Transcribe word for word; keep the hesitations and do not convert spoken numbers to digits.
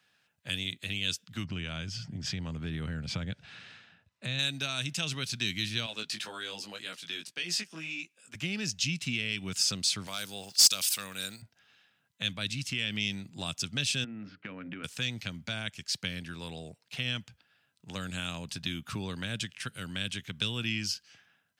And he and he has googly eyes. You can see him on the video here in a second. And uh, he tells you what to do. Gives you all the tutorials and what you have to do. It's basically, the game is G T A with some survival stuff thrown in. And by G T A, I mean lots of missions. Go and do a thing, come back, expand your little camp, learn how to do cooler magic tr- or magic abilities.